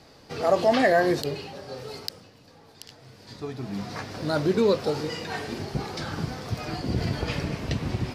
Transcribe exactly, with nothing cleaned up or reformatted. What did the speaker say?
আরো কমে গেছে ছবি তুলবি না ভিডিও করতেছি